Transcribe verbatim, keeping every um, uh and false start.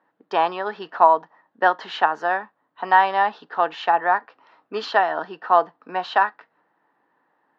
Daniel he called Belteshazzar, Hananiah he called Shadrach, Mishael he called Meshach,